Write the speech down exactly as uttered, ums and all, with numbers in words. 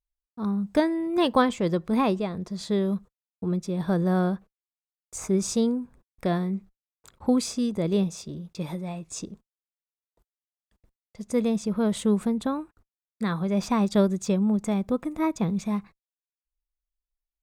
嗯，跟内观学的不太一样，就是我们结合了慈心跟呼吸的练习结合在一起。这次练习会有十五分钟，那我会在下一周的节目再多跟大家讲一下